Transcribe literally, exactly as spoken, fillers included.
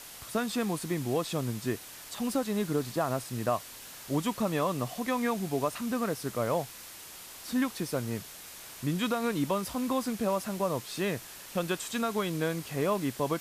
부산시의 모습이 무엇이었는지 청사진이 그려지지 않았습니다. 오죽하면 허경영 후보가 삼 등을 했을까요? 칠육칠사님, 민주당은 이번 선거 승패와 상관없이 현재 추진하고 있는 개혁 입법을